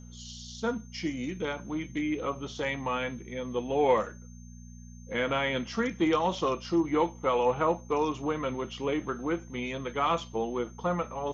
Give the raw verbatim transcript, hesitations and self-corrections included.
sent ye that we be of the same mind in the Lord. And I entreat thee also, true yokefellow, help those women which labored with me in the gospel, with Clement also